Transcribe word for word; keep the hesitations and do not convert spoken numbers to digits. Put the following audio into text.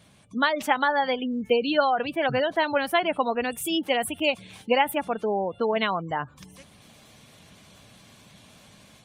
mal llamada del interior, ¿viste? Lo que no está en Buenos Aires como que no existen, así que gracias por tu, tu buena onda.